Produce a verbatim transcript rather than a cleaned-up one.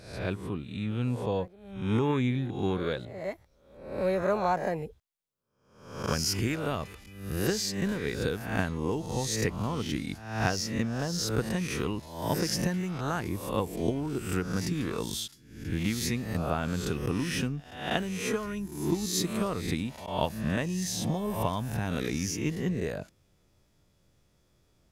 helpful even for low-yield borewell. When scaled up, this innovative and low-cost technology has immense potential of extending life of old drip materials, reducing environmental pollution and ensuring food security of many small farm families in India.